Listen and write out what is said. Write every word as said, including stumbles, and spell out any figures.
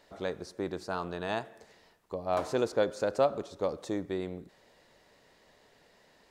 Calculate the speed of sound in air. We've got our oscilloscope set up, which has got a two beam